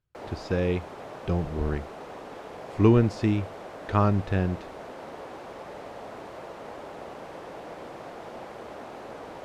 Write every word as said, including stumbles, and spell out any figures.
to say, don't worry. Fluency, content,